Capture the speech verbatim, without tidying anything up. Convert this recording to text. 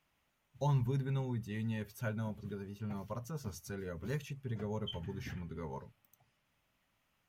Он выдвинул идею неофициального подготовительного процесса с целью облегчить переговоры по будущему договору.